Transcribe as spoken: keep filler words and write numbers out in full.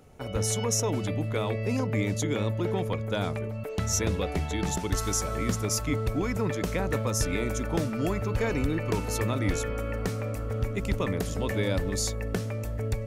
Da sua saúde bucal em ambiente amplo e confortável, sendo atendidos por especialistas que cuidam de cada paciente com muito carinho e profissionalismo. Equipamentos modernos,